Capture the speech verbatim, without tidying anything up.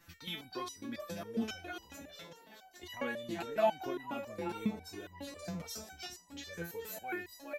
Steve Jobs mit einer Motorjacht befehligt. Ich habe ihnen die genauen Koordinaten gegeben und sie werden mich aus dem Wasser fischen. Und ich werde voll Freude